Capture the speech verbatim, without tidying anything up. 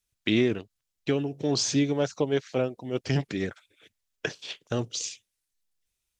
tempero que eu não consigo mais comer frango com meu tempero. Não, ps-